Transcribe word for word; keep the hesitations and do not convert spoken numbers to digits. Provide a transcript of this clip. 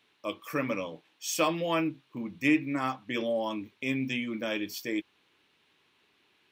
a criminal, someone who did not belong in the United States.